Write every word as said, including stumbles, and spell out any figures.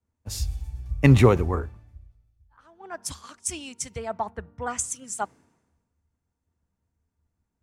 Enjoy the word. I want to talk to you today about the blessings of